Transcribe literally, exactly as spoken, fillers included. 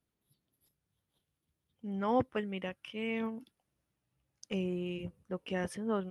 No, pues mira que eh, lo que hacen los